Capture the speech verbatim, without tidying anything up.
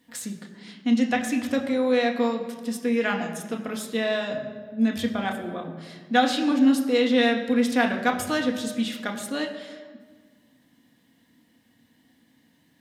Taxík. Jenže taxík v Tokiu je jako, tě stojí ranec, to prostě nepřipadá v úvahu. Další možnost je, že půjdeš třeba do kapsle, že přespíš v kapsli,